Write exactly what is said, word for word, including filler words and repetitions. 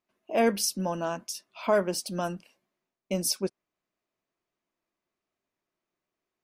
Herbstmonat, harvest month in Switzerland.